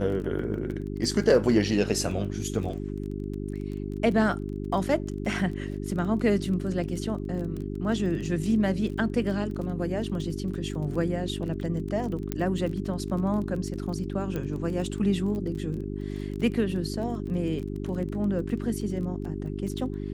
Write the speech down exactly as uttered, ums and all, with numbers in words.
Euh, est-ce que tu as voyagé récemment, justement? Eh ben, en fait, c'est marrant que tu me poses la question. Euh, moi, je, je vis ma vie intégrale comme un voyage. Moi, j'estime que je suis en voyage sur la planète Terre. Donc là où j'habite en ce moment, comme c'est transitoire, je, je voyage tous les jours dès que je, dès que je sors. Mais pour répondre plus précisément à ta question,